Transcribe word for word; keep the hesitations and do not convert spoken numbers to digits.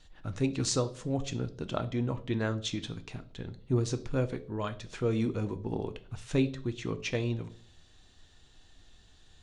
and think yourself fortunate that I do not denounce you to the captain, who has a perfect right to throw you overboard, a fate which your chain of